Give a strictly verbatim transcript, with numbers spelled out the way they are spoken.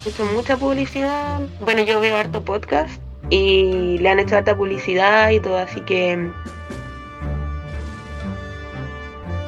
hecho mucha publicidad. Bueno, yo veo harto podcast y le han hecho harta publicidad y todo, así que